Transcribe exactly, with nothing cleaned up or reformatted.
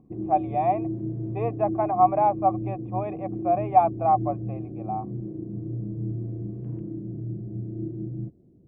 छलियनि से जखन हमरा सबके छोड़ि एकसरे यात्रा पर चलि गेला।